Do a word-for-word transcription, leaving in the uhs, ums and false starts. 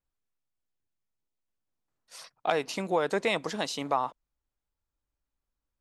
哎，听过呀，这个电影不是很新吧？